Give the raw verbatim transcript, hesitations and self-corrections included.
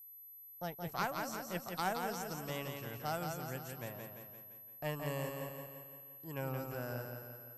Like, like if, if I was, if, if I was the manager, if I was the rich man, and then, you know, the